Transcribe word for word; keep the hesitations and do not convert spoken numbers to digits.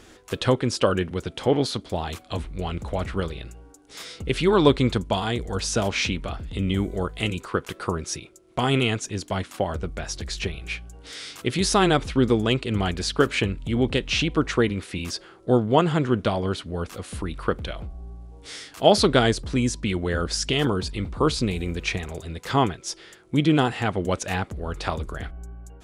The token started with a total supply of one quadrillion. If you are looking to buy or sell Shiba in new or any cryptocurrency, Binance is by far the best exchange. If you sign up through the link in my description, you will get cheaper trading fees or one hundred dollars worth of free crypto. Also guys, please be aware of scammers impersonating the channel in the comments. We do not have a WhatsApp or a Telegram.